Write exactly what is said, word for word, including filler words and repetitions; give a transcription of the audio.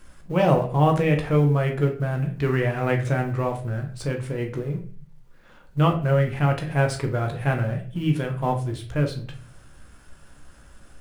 Well, are they at home, my good man, Darya Alexandrovna said vaguely, not knowing how to ask about Anna even of this peasant.